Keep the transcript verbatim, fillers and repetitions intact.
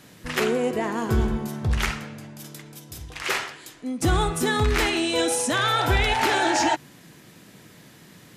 it out. Don't tell me you're sorry, 'cause you